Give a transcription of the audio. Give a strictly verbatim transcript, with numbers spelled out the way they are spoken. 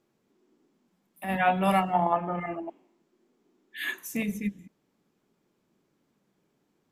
Eh, allora no, allora no. Sì, sì, sì.